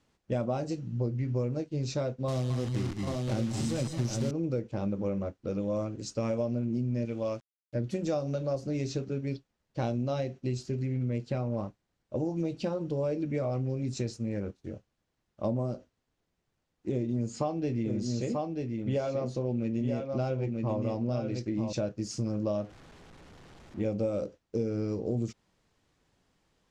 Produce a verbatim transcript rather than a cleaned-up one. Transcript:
Ya bence bu- bir barınak inşa etme anında değil. Yani düşünsene kuşların da kendi barınakları var. İşte hayvanların inleri var. Ya bütün canlıların aslında yaşadığı bir kendine aitleştirdiği bir mekan var. Ama bu mekan doğayla bir armoni içerisinde yaratıyor. Ama e, insan dediğimiz şey insan dediğimiz bir yerden şey sonra o medeniyetler ve kavramlarla işte inşa ettiği sınırlar ya da e,